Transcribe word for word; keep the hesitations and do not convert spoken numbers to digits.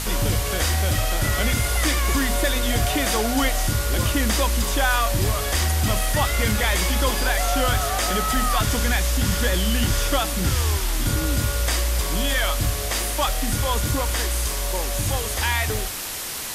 And it's sick free telling you a kid's a witch, a Kim Donkey Child. Man, fuck them guys. If you go to that church and the priest starts talking that shit, you better leave. Trust me. Yeah. Fuck these false prophets, false idols.